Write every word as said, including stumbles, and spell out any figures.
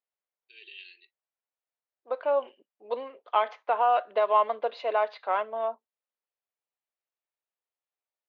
Öyle yani. Bakalım bunun artık daha devamında bir şeyler çıkar mı?